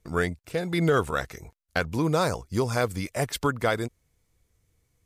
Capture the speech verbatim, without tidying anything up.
ring can be nerve-wracking. At Blue Nile, you'll have the expert guidance.